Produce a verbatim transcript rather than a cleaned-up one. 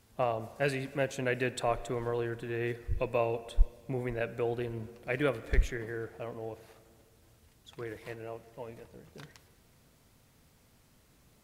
Um, as he mentioned, I did talk to him earlier today about moving that building. I do have a picture here. I don't know if there's a way to hand it out. Oh, you got that right there.